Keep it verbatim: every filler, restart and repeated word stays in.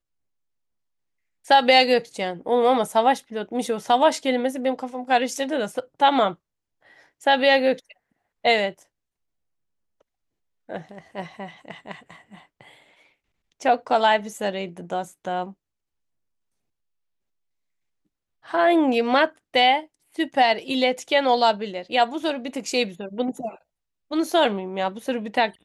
Sabiha Gökçen. Oğlum ama savaş pilotmuş. O savaş kelimesi benim kafamı karıştırdı da. Sa- tamam. Sabiha Gökçen. Evet. Çok kolay bir soruydu dostum. Hangi madde süper iletken olabilir? Ya bu soru bir tık şey bir soru. Bunu sor. Bunu sormayayım ya. Bu soru bir tık